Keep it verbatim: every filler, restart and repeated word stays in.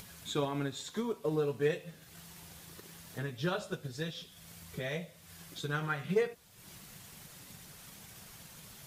So I'm going to scoot a little bit and adjust the position, okay? So now my hip